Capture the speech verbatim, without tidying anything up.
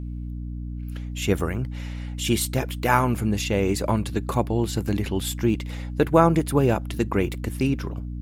Shivering, she stepped down from the chaise onto the cobbles of the little street that wound its way up to the great cathedral,